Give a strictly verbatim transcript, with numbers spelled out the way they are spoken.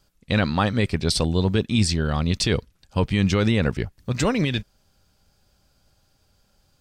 and it might make it just a little bit easier on you too. Hope you enjoy the interview. Well, joining me today